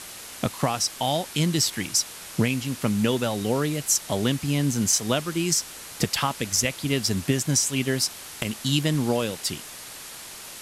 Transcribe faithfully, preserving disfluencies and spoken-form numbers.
across all industries, ranging from Nobel laureates, Olympians, and celebrities to top executives and business leaders, and even royalty.